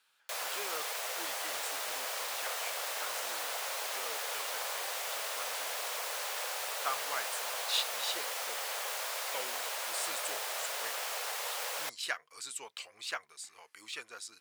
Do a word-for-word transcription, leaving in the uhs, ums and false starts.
我觉得不一定是一路冲下去，但是我觉得听众朋友可以先关注一点，就是当外资期现货都不是做所谓的逆向，而是做同向的时候，比如现在是